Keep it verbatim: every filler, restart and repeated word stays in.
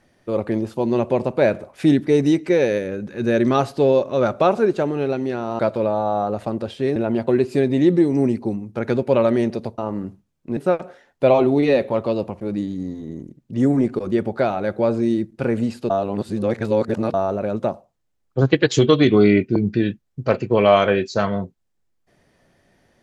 Allora, quindi sfondo una porta aperta. Philip K. Dick è- ed è rimasto, vabbè, a parte diciamo nella mia, ho giocato la, la fantascienza, nella mia collezione di libri un unicum, perché dopo Ralamento tocca, um, però lui è qualcosa proprio di, di unico, di epocale, è quasi previsto dallo non si che la realtà. Cosa ti è piaciuto di lui più in, più in particolare, diciamo?